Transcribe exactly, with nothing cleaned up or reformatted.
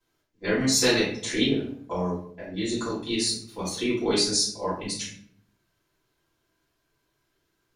Vermicelli trio, or a musical piece for three voices or instruments.